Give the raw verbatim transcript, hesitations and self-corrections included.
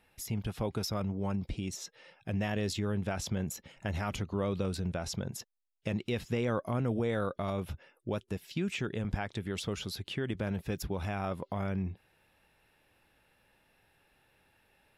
seem to focus on one piece, and that is your investments and how to grow those investments. And if they are unaware of what the future impact of your Social Security benefits will have on